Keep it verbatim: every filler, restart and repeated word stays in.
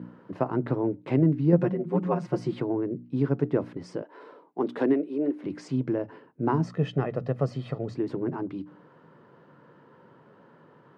Verankerung kennen wir bei den Vaudoise-Versicherungen Ihre Bedürfnisse und können Ihnen flexible, maßgeschneiderte Versicherungslösungen anbieten.